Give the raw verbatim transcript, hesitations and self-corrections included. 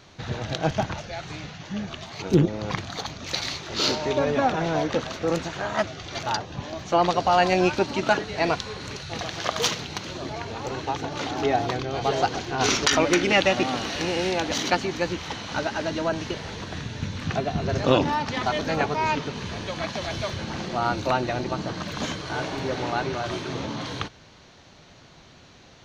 Nah, itu turun sekat. Selama kepalanya ngikut kita enak. Iya, yang paksa. Nah, kalau kayak gini hati-hati. Ini ini agak dikasih dikasih agak agak jauhan dikit. Agak agak dekat. Oh. Takutnya nyangkut di situ. Pelan-pelan jangan dipaksa. Nanti dia mau lari-lari dulu.